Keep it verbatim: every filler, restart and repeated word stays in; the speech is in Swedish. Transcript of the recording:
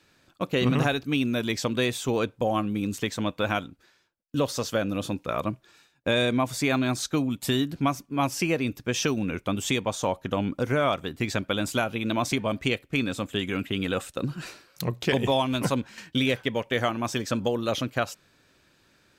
Okej, mm-hmm. men det här är ett minne liksom, det är så ett barn minns liksom att det här låtsasvänner och sånt där. Uh, man får se en, en skoltid. Man, man ser inte personer utan du ser bara saker de rör vid. Till exempel en slarrinne, man ser bara en pekpinne som flyger omkring i luften. Okay. Och barnen som leker bort i hörnen, man ser liksom bollar som kastas.